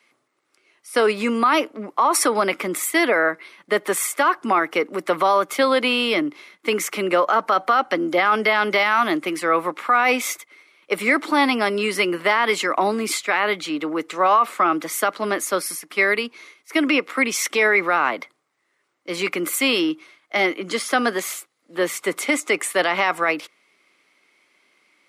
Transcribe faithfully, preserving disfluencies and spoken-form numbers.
So you might also want to consider that the stock market, with the volatility and things can go up, up, up and down, down, down, and things are overpriced. If you're planning on using that as your only strategy to withdraw from to supplement Social Security, it's going to be a pretty scary ride, as you can see. And just some of the, the statistics that I have right here.